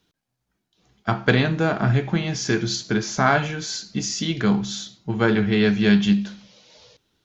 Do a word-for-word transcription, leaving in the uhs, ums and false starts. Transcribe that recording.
Aprenda a reconhecer os presságios e siga-os, o velho rei havia dito.